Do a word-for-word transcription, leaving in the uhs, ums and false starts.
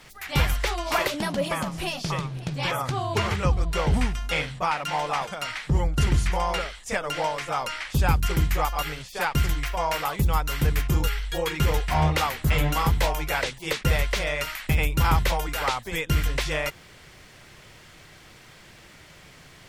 That's cool. Right number, here's a pinch. That's cool. Put your logo go and bottom all out. Room too small, tear the walls out. Shop till we drop, I mean shop till we fall out. You know I know limit do, forty go all out. Ain't my fault, we gotta get that cash. Ain't my fault, we ride Bentleys and Jack.